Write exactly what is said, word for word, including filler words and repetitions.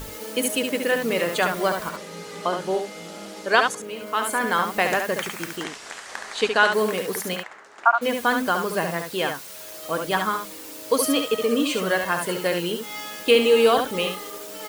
इसकी फितरत में रचा हुआ था और वो रक्स में खासा नाम पैदा कर चुकी थी। शिकागो में उसने अपने फन का मुजाहरा किया और यहाँ उसने इतनी शोहरत हासिल कर ली कि न्यूयॉर्क में